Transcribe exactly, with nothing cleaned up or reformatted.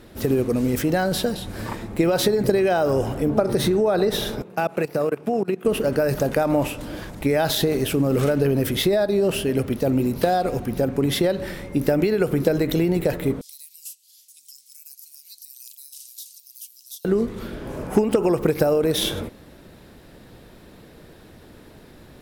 Ministerio de Economía y Finanzas, que va a ser entregado en partes iguales a prestadores públicos. Acá destacamos que ACE es uno de los grandes beneficiarios, el Hospital Militar, Hospital Policial y también el Hospital de Clínicas que salud junto con los prestadores